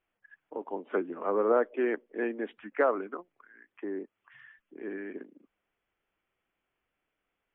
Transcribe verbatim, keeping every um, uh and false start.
o Concello. A verdad que é inexplicable, ¿no? Que eh,